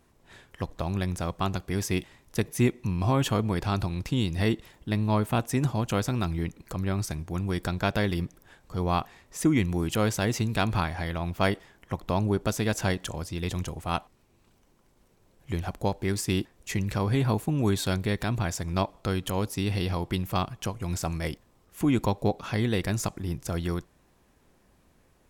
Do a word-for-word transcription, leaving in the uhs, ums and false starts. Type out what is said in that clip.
綠黨領袖班特表示，直接唔開採煤炭同天然氣，另外發展可再生能源，咁樣成本會更加低廉。佢話燒完煤再使錢減排係浪費，綠黨會不惜一切阻止呢種做法。聯合國表示，全球氣候峰會上嘅減排承諾對阻止氣候變化作用甚微，呼籲各國喺嚟緊十年就要